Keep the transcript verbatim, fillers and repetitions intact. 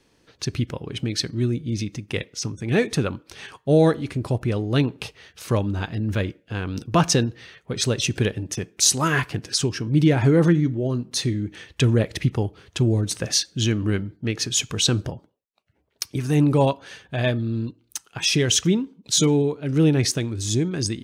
to people, which makes it really easy to get something out to them. Or you can copy a link from that invite um, button, which lets you put it into Slack, into social media, however you want to direct people towards this Zoom room. Makes it super simple. You've then got um, a share screen. So a really nice thing with Zoom is that